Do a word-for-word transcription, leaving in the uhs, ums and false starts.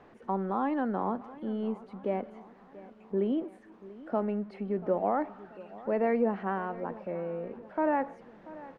online or not, is to get leads coming to your door, whether you have like a product